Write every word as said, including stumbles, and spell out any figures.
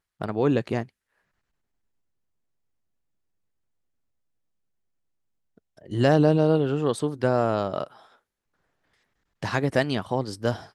انا بقول لك يعني. لا لا لا لا، جورج وسوف ده ده حاجة تانية خالص ده.